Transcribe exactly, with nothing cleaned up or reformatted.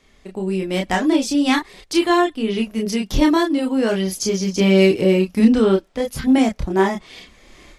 고위에 당내 신야 지가기 리든지 개만 누구여스 제제 균도 때 창매 토난